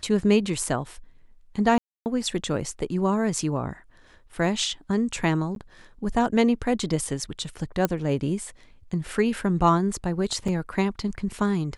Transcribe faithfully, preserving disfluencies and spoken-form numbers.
to have made yourself, and I have always rejoiced that you are as you are, fresh, untrammeled, without many prejudices which afflict other ladies, and free from bonds by which they are cramped and confined.